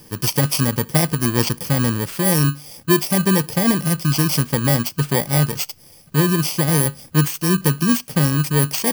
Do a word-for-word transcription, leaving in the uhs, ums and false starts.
The destruction of the property was a common refrain, which had been a common accusation for months before August. William Schreier would state that these claims were accepted